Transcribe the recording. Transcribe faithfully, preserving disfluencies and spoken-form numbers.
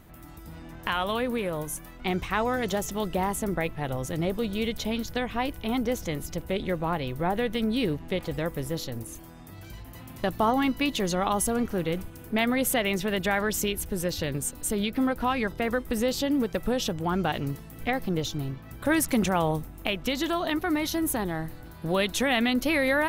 Alloy wheels and power adjustable gas and brake pedals enable you to change their height and distance to fit your body rather than you fit to their positions. The following features are also included: memory settings for the driver's seat's positions, so you can recall your favorite position with the push of one button, air conditioning, cruise control, a digital information center, wood trim interior